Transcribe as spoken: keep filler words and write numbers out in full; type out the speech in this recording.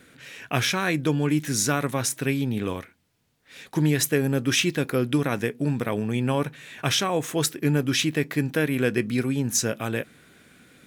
Așa ai domolit zarva străinilor. Cum este înădușită căldura de umbra unui nor, așa au fost înădușite cântările de biruință ale